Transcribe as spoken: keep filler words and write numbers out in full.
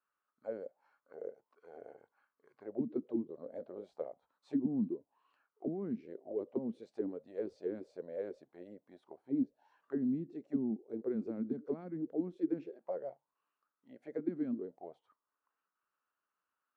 né, é, é, tributa tudo entre os estados. Segundo, hoje o atual sistema de I S S, C M S, I P I, PIS, COFINS permite que o empresário declare o imposto e deixe de pagar. E fica devendo o imposto.